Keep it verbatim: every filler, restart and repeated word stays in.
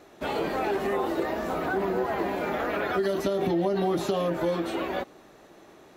We got time for one more song, folks.